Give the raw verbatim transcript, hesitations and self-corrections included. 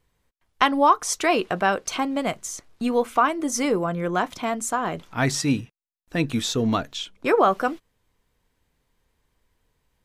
And walk straight about ten minutes. You will find the zoo on your left-hand side. I see. Thank you so much. You're welcome.